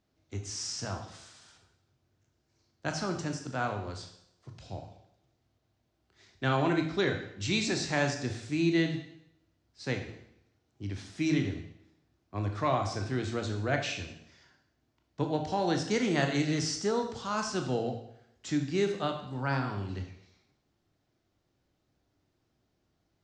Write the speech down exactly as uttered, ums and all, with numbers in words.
itself. That's how intense the battle was for Paul. Now, I want to be clear. Jesus has defeated Satan. He defeated him on the cross and through his resurrection. But what Paul is getting at, it is still possible to give up ground.